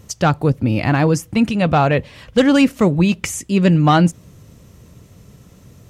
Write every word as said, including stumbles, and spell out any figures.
stuck with me. And I was thinking about it literally for weeks, even months.